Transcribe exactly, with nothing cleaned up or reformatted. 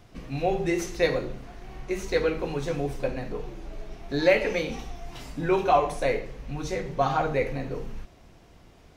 Move this table, इस table को मुझे मूव करने दो। लेट मी लुक आउटसाइड, मुझे बाहर देखने दो।